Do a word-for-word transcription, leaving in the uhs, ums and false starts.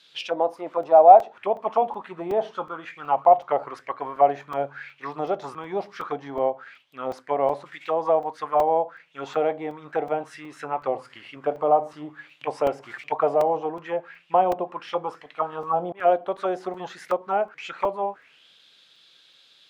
jeszcze mocniej podziałać. Tu od początku, kiedy jeszcze byliśmy na paczkach, rozpakowywaliśmy różne rzeczy, no już przychodziło sporo osób i to zaowocowało szeregiem interwencji senatorskich, interpelacji poselskich. Pokazało, że ludzie mają tą potrzebę spotkania z nami, ale to, co jest również istotne, przychodzą